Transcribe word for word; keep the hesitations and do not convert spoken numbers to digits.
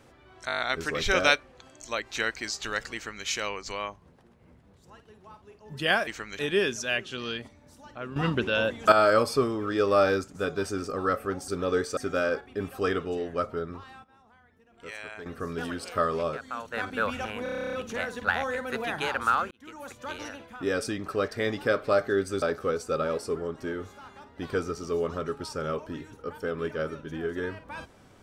Uh, I'm pretty like sure that. that like joke is directly from the show as well. Yeah, from the it is actually. I remember that. Uh, I also realized that this is a reference to another side to that inflatable weapon. That's yeah. the thing from the used car lot. Yeah, so you can collect handicap placards. There's side quests that I also won't do because this is a one hundred percent L P of Family Guy the video game.